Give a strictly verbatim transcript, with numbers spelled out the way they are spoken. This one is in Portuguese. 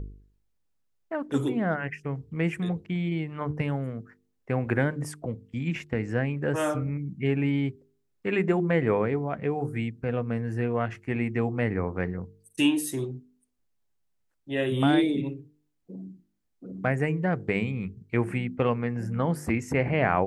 Eu também Eu, acho, mesmo que não tenham, tenham grandes conquistas, ainda ah, assim ele ele deu o melhor. Eu, a- eu vi, pelo menos eu acho que ele deu o melhor, velho. sim, sim. E Mas, aí. mas ainda bem, eu vi, pelo menos não sei se é real.